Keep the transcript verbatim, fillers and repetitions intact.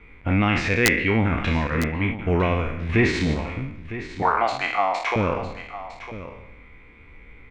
A nice headache you'll have tomorrow morning, or rather this morning, this morning. Or it must be half twelve.